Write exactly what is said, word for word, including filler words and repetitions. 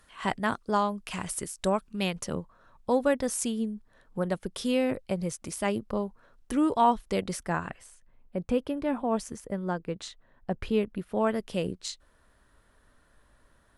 had not long cast his dark mantle over the scene when the fakir and his disciple threw off their disguise, and taking their horses and luggage, appeared before the cage.